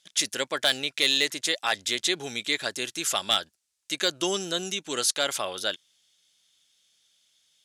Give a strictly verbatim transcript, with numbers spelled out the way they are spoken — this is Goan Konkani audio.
चित्रपटांनी केल्ले तिचे आज्जेचे भुमिके खातीर ती फामाद. तिका दोन नंदी पुरस्कार फावो जाले.